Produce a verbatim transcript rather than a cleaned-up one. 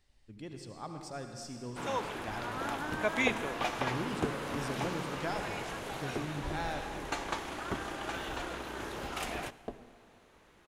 to get it. So I'm excited to see those guys. Capito. The loser is a winner for the Cowboys because you have